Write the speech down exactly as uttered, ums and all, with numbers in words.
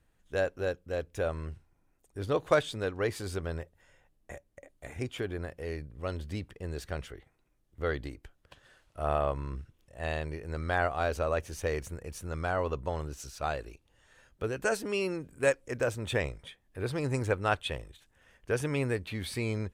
that that that um, there's no question that racism and uh, hatred in, uh, runs deep in this country, very deep. Um, and in the marrow, as I like to say, it's in, it's in the marrow of the bone of the society. But that doesn't mean that it doesn't change. It doesn't mean things have not changed. It doesn't mean that you've seen